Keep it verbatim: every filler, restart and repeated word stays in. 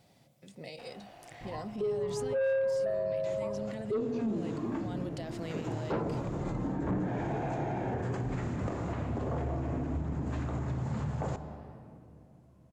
I've made, you know? Yeah, there's like two major things I'm kind of thinking about. Like, one would definitely be like,